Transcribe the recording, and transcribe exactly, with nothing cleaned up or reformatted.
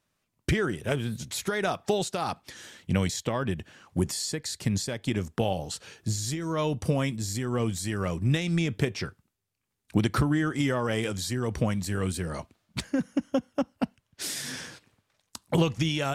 Period. Straight up. Full stop. You know, he started with six consecutive balls. zero point zero zero. Name me a pitcher with a career E R A of zero point zero zero. Look, the uh,